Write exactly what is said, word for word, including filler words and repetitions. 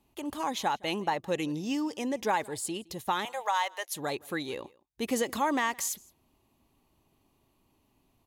and car shopping by putting you in the driver's seat to find a ride that's right for you. Because at CarMax,